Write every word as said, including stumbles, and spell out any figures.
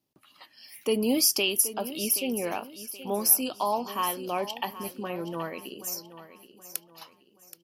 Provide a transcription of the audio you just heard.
The new states of Eastern Europe mostly all had large ethnic minorities.